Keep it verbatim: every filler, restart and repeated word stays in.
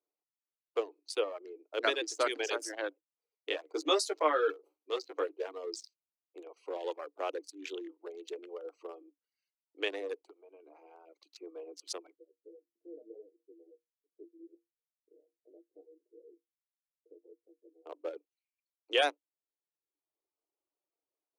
Boom. So, I mean, a minute to two minutes. Your head. Yeah, because most of our most of our demos, you know, for all of our products usually range anywhere from minute to a minute and a half to two minutes or something like that. So, a minute to two minutes would be, you know, enough time to take something out. But yeah.